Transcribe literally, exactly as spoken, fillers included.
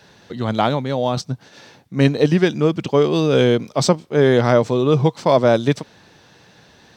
Johan Lange var mere overraskende. Men alligevel noget bedrøvet. Øh, og så øh, har jeg jo fået noget hug for at være lidt for